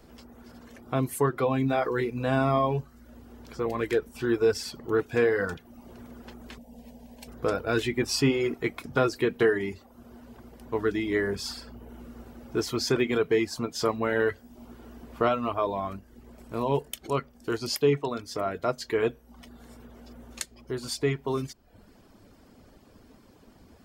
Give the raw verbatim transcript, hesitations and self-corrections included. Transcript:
I'm foregoing that right now because I want to get through this repair. But as you can see, it does get dirty over the years. This was sitting in a basement somewhere for I don't know how long. And oh, look, there's a staple inside. That's good. There's a staple inside.